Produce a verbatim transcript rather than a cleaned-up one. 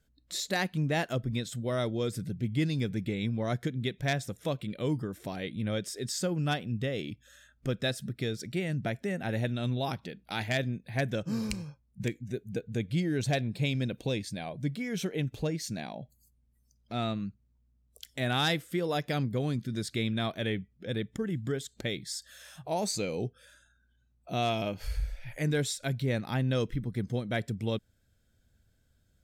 stacking that up against where I was at the beginning of the game, where I couldn't get past the fucking ogre fight, you know, it's it's so night and day. But that's because, again, back then I hadn't unlocked it. I hadn't had the the, the the the gears hadn't came into place now. The gears are in place now, um, and I feel like I'm going through this game now at a at a pretty brisk pace. Also, uh, and there's again, I know people can point back to Blood.